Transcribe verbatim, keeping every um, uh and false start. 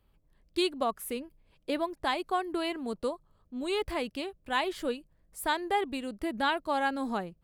Kickboxing এবং তাই কওন দোয়ের মতো মুয়াই থাইকে প্রায়শই সান্দার বিরুদ্ধে দাঁড় করানো হয়।